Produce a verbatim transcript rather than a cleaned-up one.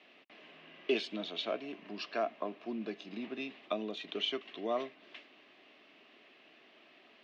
És necessari buscar el punt d'equilibri en la situació actual